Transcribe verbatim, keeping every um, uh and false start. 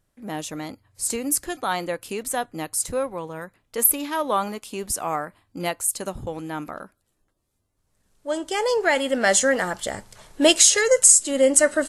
measurement, students could line their cubes up next to a ruler to see how long the cubes are next to the whole number. When getting ready to measure an object, make sure that students are